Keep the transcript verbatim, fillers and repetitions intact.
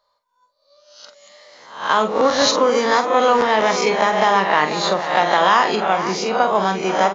El curs és coordinat per la Universitat d'Alacant i Softcatalà hi participa com a entitat